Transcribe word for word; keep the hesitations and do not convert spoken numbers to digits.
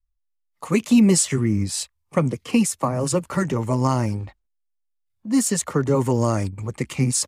Quickie Mysteries from the Case Files of Cordova Line. This is Cordova Line with the case